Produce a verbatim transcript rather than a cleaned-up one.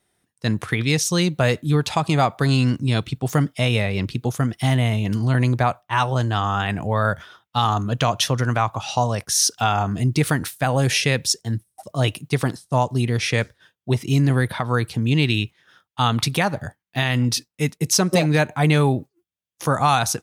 than previously, but you were talking about bringing, you know, people from A A and people from N A and learning about Al-Anon or um, Adult Children of Alcoholics um, and different fellowships and like different thought leadership within the recovery community um, together. And it, it's something yeah. that I know for us,